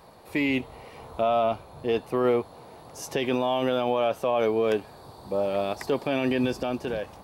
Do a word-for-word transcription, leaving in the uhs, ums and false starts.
feed uh, it through. It's taking longer than what I thought it would, but uh, still plan on getting this done today.